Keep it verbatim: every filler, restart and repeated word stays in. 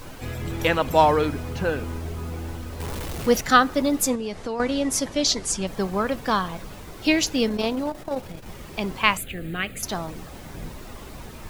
in a borrowed tomb. With confidence in the authority and sufficiency of the Word of God, here's the Emmanuel Pulpit and Pastor Mike Stone.